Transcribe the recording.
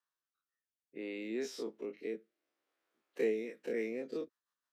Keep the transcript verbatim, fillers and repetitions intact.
Isso, porque tem, tem